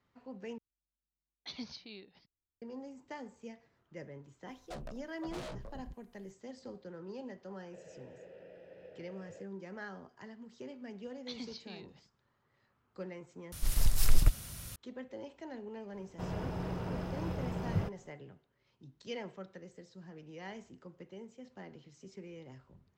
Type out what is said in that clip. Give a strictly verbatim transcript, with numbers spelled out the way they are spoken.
veinte tremenda instancia de aprendizaje y herramientas para fortalecer su autonomía en la toma de decisiones. Queremos hacer un llamado a las mujeres mayores de dieciocho años con la enseñanza que pertenezcan a alguna organización o estén interesadas en hacerlo y quieran fortalecer sus habilidades y competencias para el ejercicio de liderazgo.